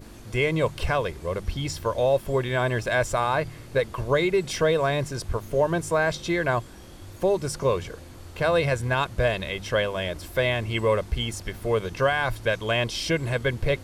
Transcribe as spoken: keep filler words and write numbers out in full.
Daniel Kelly wrote a piece for All forty-niners S I that graded Trey Lance's performance last year. Now, full disclosure, Kelly has not been a Trey Lance fan. He wrote a piece before the draft that Lance shouldn't have been picked